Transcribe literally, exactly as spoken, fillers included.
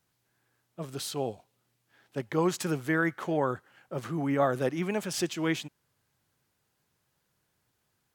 of the soul that goes to the very core of who we are, that even if a situation